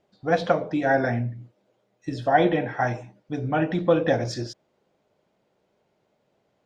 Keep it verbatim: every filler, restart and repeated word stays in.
West of the island is wide and high, with multiple terraces.